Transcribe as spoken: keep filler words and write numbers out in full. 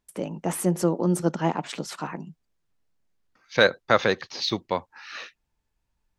Das sind so unsere drei Abschlussfragen. Perfekt, super.